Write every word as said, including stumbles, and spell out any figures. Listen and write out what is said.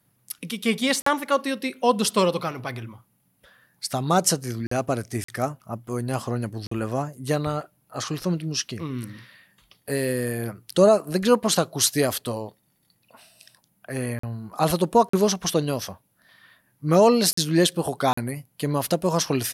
Και, και εκεί αισθάνθηκα ότι, ότι όντως τώρα το κάνω επάγγελμα. Σταμάτησα τη δουλειά, παραιτήθηκα από εννιά χρόνια που δούλευα για να ασχοληθώ με τη μουσική. Mm. Ε, τώρα δεν ξέρω πώς θα ακουστεί αυτό, ε, αλλά θα το πω ακριβώς όπως το νιώθω. Με όλες τις δουλειές που έχω κάνει και με αυτά που έχω ασχοληθεί,